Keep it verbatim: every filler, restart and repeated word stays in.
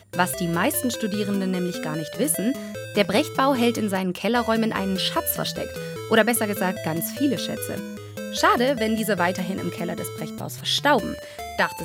Was die meisten Studierenden nämlich gar nicht wissen, der Brechtbau hält in seinen Kellerräumen einen Schatz versteckt. Oder besser gesagt, ganz viele Schätze. Schade, wenn diese weiterhin im Keller des Brechtbaus verstauben, dachte